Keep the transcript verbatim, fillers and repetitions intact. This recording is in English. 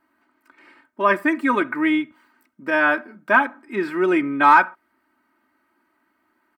Well, I think you'll agree that that is really not